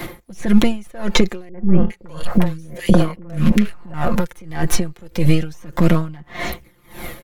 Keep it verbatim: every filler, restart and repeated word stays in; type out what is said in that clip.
U Srbiji se očigledni ustaje vakcinacijom protiv virusa korona.